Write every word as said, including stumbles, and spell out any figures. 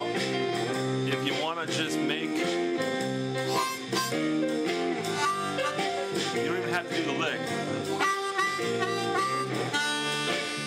If you want to just make, you don't even have to do the lick.